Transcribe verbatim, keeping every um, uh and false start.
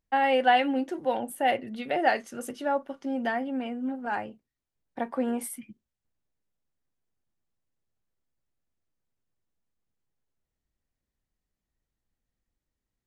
Ai, lá é muito bom, sério, de verdade. Se você tiver a oportunidade mesmo, vai pra conhecer.